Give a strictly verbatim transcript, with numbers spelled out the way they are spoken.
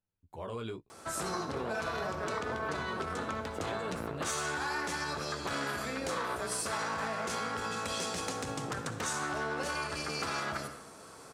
గొడవలు.